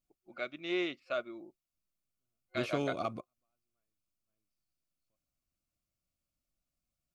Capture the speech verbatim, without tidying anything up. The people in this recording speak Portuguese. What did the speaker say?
o gabinete, sabe? O, Deixou a, a, a...